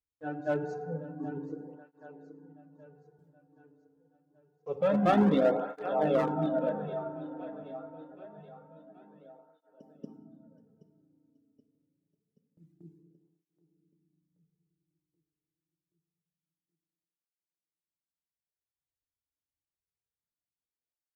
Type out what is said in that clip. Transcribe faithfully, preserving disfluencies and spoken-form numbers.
पता नहीं यार क्या याद नहीं आ रहा